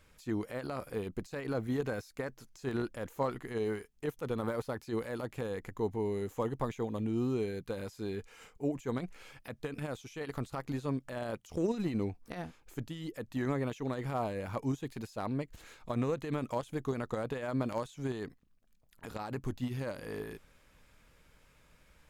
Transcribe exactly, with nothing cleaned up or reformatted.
alder øh, betaler via deres skat til, at folk øh, efter den erhvervsaktive alder kan, kan gå på øh, folkepension og nyde øh, deres øh, otium, ikke? At den her sociale kontrakt ligesom er truet lige nu, ja. Fordi at de yngre generationer ikke har, øh, har udsigt til det samme, ikke? Og noget af det, man også vil gå ind og gøre, det er, at man også vil rette på de her... Øh,